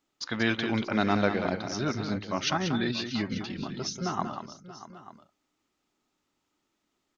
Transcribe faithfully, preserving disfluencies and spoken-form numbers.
Ausgewählte und aneinandergereihte Silben sind wahrscheinlich irgendjemandes Name.